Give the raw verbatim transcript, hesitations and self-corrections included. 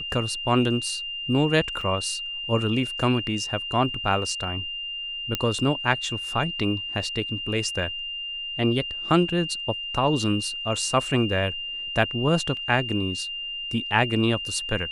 correspondence, no Red Cross or relief committees have gone to Palestine because no actual fighting has taken place there. And yet hundreds of thousands are suffering there that worst of agonies, the agony of the spirit.